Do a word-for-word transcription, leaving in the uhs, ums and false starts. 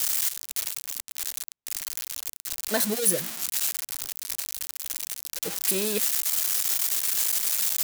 مخبوزة. اوكي